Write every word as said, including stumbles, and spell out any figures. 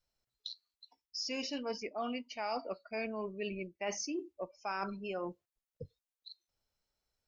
Susan was the only child of Colonel William Vesey of Farm Hill.